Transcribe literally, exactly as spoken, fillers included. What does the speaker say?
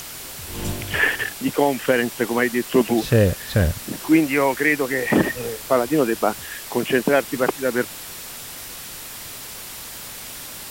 di conference, come hai detto tu. Sì, sì. Quindi io credo che eh, Paladino debba concentrarsi partita per